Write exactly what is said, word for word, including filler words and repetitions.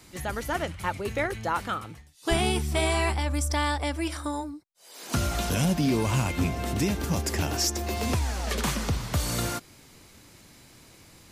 December seventh at wayfair dot com. Wayfair, every style, every home. Radio Hagen, der Podcast.